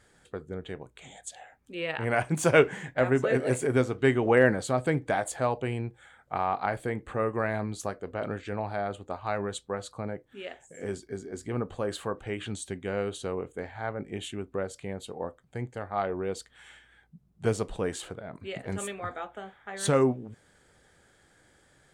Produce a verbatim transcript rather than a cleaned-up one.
at the dinner table, cancer. Yeah. You know, and so everybody, it's, it, there's a big awareness. So I think that's helping. Uh, I think programs like the Veterans General has with the high risk breast clinic yes. is, is, is given a place for patients to go. So if they have an issue with breast cancer or think they're high risk, there's a place for them. Yeah. And tell me more about the high risk. So